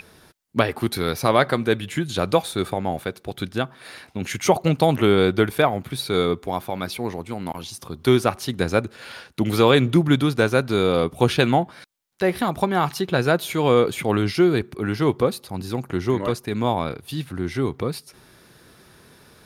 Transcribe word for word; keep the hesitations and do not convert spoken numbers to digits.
Bah, écoute, heu, ça va comme d'habitude. J'adore ce format, en fait, pour tout te dire. Donc je suis toujours content de le de le faire. En plus, heu, pour information, aujourd'hui, on enregistre deux articles d'Azad. Donc vous aurez une double dose d'Azad, heu, prochainement. Tu as écrit un premier article, Azad, sur, heu, sur le jeu et le jeu au poste, en disant que le jeu au Ouais. poste est mort, heu, vive le jeu au poste.